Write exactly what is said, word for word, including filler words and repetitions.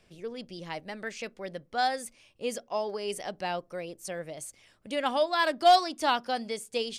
Yearly Beehive membership where the buzz is always about great service. We're doing a whole lot of goalie talk on this station.